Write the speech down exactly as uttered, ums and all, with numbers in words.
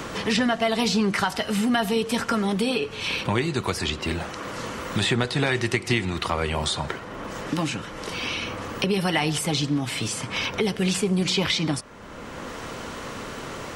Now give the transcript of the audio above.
Je m'appelle Régine Kraft. Vous m'avez été recommandée... Oui, de quoi s'agit-il? Monsieur Matula est détective, nous travaillons ensemble. Bonjour. Eh bien voilà, il s'agit de mon fils. La police est venue le chercher dans...